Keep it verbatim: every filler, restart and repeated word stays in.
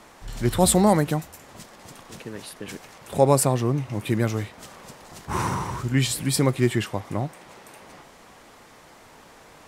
Les trois sont morts, mec, hein. Ok, nice, bien joué. Trois brassards jaunes, ok, bien joué. Ouh, lui, lui c'est moi qui l'ai tué, je crois, non?